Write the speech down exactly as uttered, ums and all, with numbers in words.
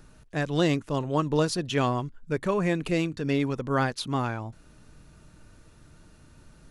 At length, on one blessed jom, the Kohen came to me with a bright smile.